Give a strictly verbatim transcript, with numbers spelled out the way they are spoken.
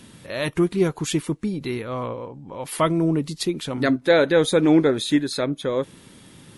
at du ikke lige har kunne se forbi det, og, og fange nogle af de ting, som... Jamen, der, der er jo så nogen, der vil sige det samme til os.